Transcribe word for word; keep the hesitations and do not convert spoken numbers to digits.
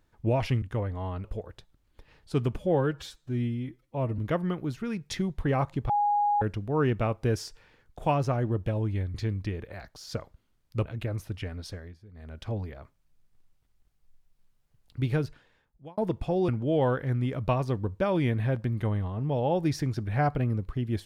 washing going on port. So the port, the Ottoman government was really too preoccupied to worry about this quasi-rebellion in Did X, so the, against the Janissaries in Anatolia. Because while the Poland War and the Abaza Rebellion had been going on, while all these things had been happening in the previous